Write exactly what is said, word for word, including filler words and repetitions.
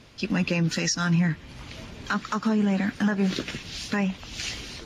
Keep my game face on here. I'll, I'll call you later. I love you. Bye.